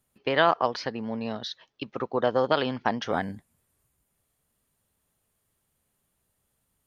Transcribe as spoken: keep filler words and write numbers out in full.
Pere el Cerimoniós i procurador de l'infant Joan.